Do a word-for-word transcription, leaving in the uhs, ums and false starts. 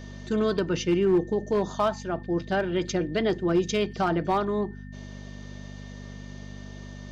تونو د بشري حقوقو خاص راپورټر ریچارډ بنت وایي چې طالبانو